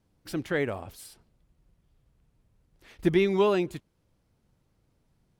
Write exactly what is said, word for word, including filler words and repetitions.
some trade-offs, to being willing to